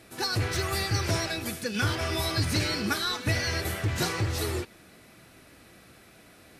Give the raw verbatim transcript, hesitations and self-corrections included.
Got you in the morning with another one is in my bed.